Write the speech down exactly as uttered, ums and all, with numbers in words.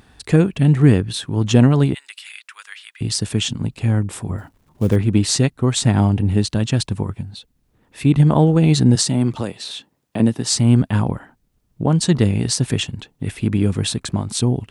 Coat and ribs will generally indicate whether he be sufficiently cared for, whether he be sick or sound in his digestive organs. Feed him always in the same place, and at the same hour. Once a day is sufficient if he be over six months old.